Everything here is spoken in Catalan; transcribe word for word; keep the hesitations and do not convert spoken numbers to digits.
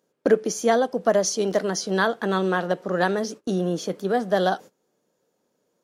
Propiciar la cooperació internacional en el marc de programes i iniciatives de la